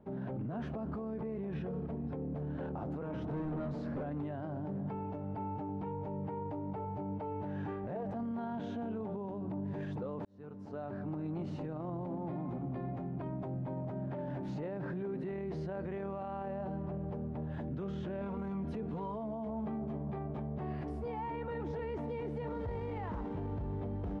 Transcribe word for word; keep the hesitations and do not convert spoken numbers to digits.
наш покой бережет, от вражды нас храня. Это наша любовь, что в сердцах мы несем, всех людей согревая душевным теплом.